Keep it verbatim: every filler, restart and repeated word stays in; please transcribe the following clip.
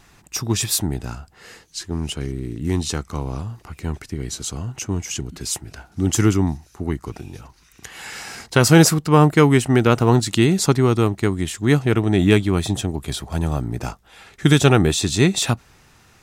추고 싶습니다. 지금 저희 이은지 작가와 박혜영 피디가 있어서 춤을 추지 못했습니다. 눈치를 좀 보고 있거든요. 자, 서인의 스포츠바 함께하고 계십니다. 다방지기 서디와도 함께하고 계시고요. 여러분의 이야기와 신청곡 계속 환영합니다. 휴대전화 메시지 샵